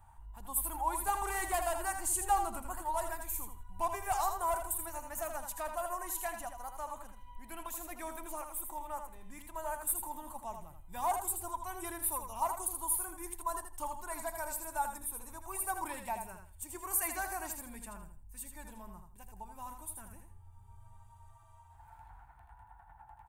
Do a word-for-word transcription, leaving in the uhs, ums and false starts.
Ha dostlarım, o yüzden buraya geldiler. Bir dakika, şimdi anladım. Bakın, olay bence şu. Bobby ve Anna Harkus'u mezar, mezardan çıkardılar ve ona işkence yaptılar. Hatta bakın, videonun başında gördüğümüz Harkus'un kolunu hatırlayın. Büyük ihtimalle Harkus'un kolunu kopardılar. Ve Harkus'un tabutlarının yerini sordular. Harkus da dostlarım büyük ihtimalle tabutları ejder kardeşlere verdiğini söyledi ve bu yüzden buraya geldiler. Çünkü burası ejder kardeşlerin mekanı. Teşekkür ederim Anna. Bir dakika, Bobby ve Harkus nerede?